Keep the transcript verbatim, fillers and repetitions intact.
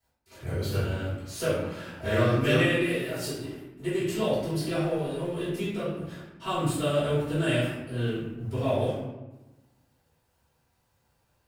Ja, just det. Så. Ja, men det, det, alltså, det är väl klart de ska ha... Titta, Halmstad åkte ner eh, bra.